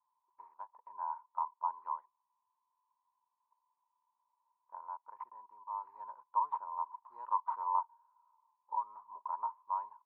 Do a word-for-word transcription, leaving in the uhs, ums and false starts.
eivät enää kampanjoi. Tällä presidentinvaalien toisella kierroksella on mukana vain